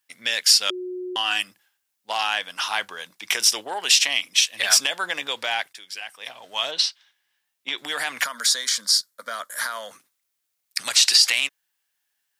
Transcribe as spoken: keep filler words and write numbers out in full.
mix of online, live, and hybrid, because the world has changed, and yeah. it's never going to go back to exactly how it was. We were having conversations about how much disdain